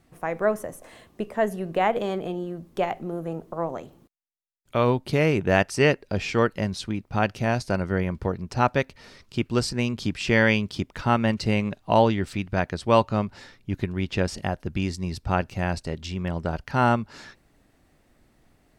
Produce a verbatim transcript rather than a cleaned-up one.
fibrosis, because you get in and you get moving early. Okay, that's it. A short and sweet podcast on a very important topic. Keep listening, keep sharing, keep commenting. All your feedback is welcome. You can reach us at the bees knees podcast at gmail dot com.